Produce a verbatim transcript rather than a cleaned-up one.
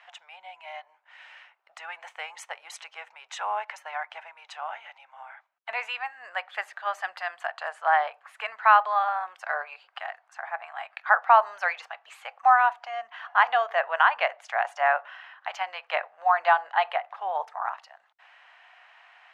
put meaning in doing the things that used to give me joy because they aren't giving me joy anymore. And there's even like physical symptoms such as like skin problems, or you can get start having like heart problems, or you just might be sick more often. I know that when I get stressed out, I tend to get worn down and I get colds more often.